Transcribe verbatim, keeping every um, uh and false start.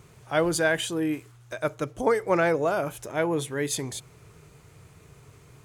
I was actually, at the point when I left, I was racing